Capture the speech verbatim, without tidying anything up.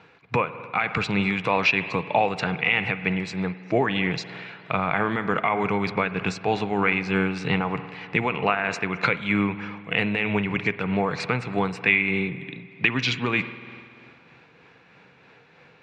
But I personally use Dollar Shave Club all the time and have been using them for years. Uh, I remembered I would always buy the disposable razors, and I would they wouldn't last, they would cut you, and then when you would get the more expensive ones, they they were just really